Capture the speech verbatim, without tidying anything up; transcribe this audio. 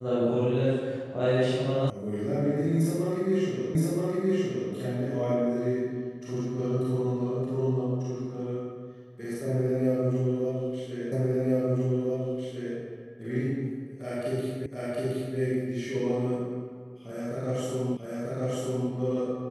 Goriller paylaşımlarına Goriller bildiğin insanlar gibi yaşıyorlar. İnsanlar gibi yaşıyorlar. Kendi aileleri, çocukları, torunları, torunların çocukları beslenmelerine yardımcı oluyorlar. İşte beslenmelerine yardımcı oluyorlar. İşte ne bileyim erkek erkek ve dişi olanı hayata karşı sorumlu hayata karşı sorumlulukları